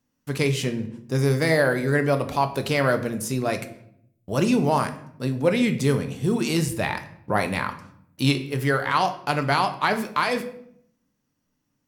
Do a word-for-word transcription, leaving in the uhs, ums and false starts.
that they're there, you're going to be able to pop the camera open and see, like, what do you want? Like, what are you doing? Who is that right now? If you're out and about, I've, I've,